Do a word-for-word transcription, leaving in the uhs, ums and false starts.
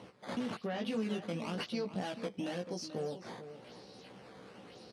He graduated from osteopathic medical school.